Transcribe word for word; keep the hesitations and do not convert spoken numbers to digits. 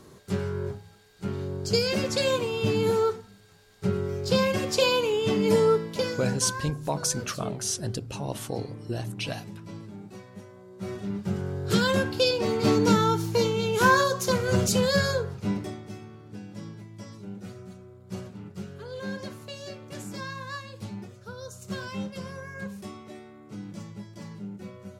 Were his pink boxing trunks and a powerful left jab.